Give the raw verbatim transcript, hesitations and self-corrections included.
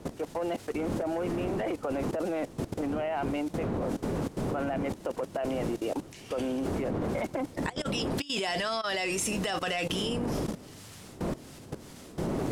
que fue una experiencia muy linda y conectarme nuevamente con, con la Mesopotamia, diríamos, con Misión. Algo que inspira, ¿no? La visita por aquí.